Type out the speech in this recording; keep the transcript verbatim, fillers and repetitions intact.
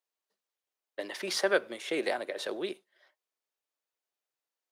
لأن في سبب من الشيء اللي أنا قاعد أسويه.